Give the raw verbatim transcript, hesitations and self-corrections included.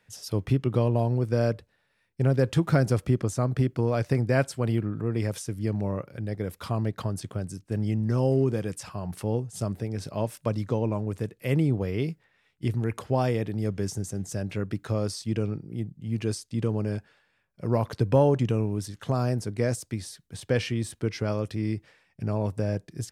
So people go along with that. You know, there are two kinds of people. Some people, I think that's when you really have severe, more negative karmic consequences. Then you know that it's harmful, something is off, but you go along with it anyway, even required in your business and center, because you don't, you, you just, you don't want to rock the boat. You don't lose clients or guests, especially spirituality and all of that is